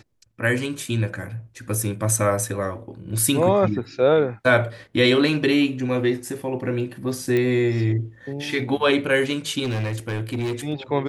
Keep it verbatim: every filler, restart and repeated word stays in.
pra Argentina, cara. Tipo assim, passar, sei lá, uns cinco Nossa, dias, sério? sabe? E aí eu lembrei de uma vez que você falou pra mim que você Sim, chegou aí pra Argentina, né? Tipo, eu queria, sim, te tipo,